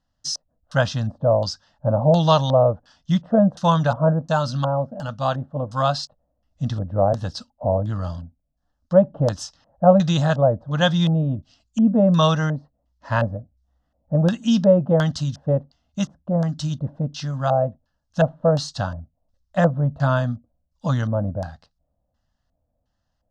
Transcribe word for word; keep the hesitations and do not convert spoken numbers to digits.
fresh installs, and a whole lot of love, you transformed one hundred thousand miles and a body full of rust into a drive that's all your own. Brake kits, L E D headlights, whatever you need, eBay Motors has it. And with eBay Guaranteed Fit, it's guaranteed to fit your ride the first time, every time, or your money back.